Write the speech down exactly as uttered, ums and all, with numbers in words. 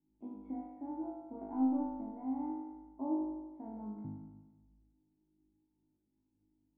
encharcado por agua salada o salobres.